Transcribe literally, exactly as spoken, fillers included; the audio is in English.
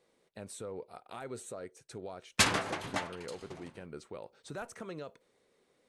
And so uh, I was psyched to watch the documentary over the weekend as well. So that's coming up